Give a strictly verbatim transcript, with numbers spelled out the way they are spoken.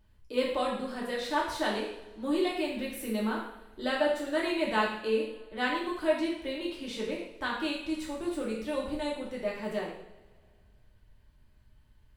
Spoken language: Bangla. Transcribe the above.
এরপর দুহাজার সাত সালে মহিলা কেন্দ্রিক সিনেমা লাগা চুনরি মে দাগে রানি মুখার্জির প্রেমিক হিসেবে তাঁকে একটি ছোট চরিত্রে অভিনয় করতে দেখা যায়।